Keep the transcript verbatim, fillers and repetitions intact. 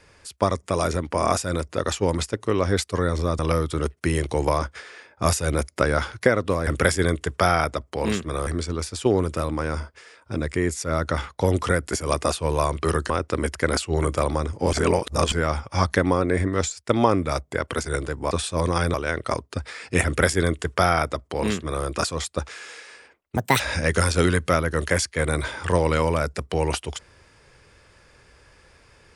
spartalaisempaa asennetta, joka Suomesta kyllä historian saata löytynyt piinkovaa asennetta ja kertoo ihan presidentti päätä puolustusmenoa mm. ihmisille se suunnitelma ja ainakin itse aika konkreettisella tasolla on pyrkimään, että mitkä ne suunnitelman osia hakemaan niihin myös sitten mandaattia presidentin valtuussa on aina liian kautta. Eihän presidentti päätä puolustusmenojen mm. tasosta. Mutta eiköhän se ylipäällikön keskeinen rooli ole, että puolustuksen